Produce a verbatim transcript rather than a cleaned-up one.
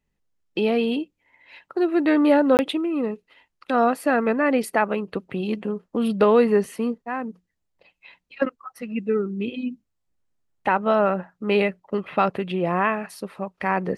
E aí, quando eu fui dormir à noite, menina, nossa, meu nariz estava entupido, os dois assim, sabe? E eu não consegui dormir, tava meio com falta de ar, sufocada